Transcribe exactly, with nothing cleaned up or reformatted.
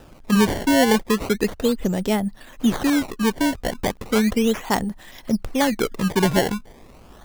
and was fearlessly to bestalk him again, he seized the first that fell into his hand, and plugged it into the hole.